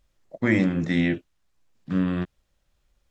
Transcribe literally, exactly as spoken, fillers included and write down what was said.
Quindi, mm,